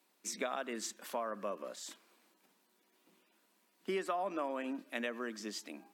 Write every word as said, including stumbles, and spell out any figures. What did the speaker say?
God is far above us. He is all-knowing and ever-existing.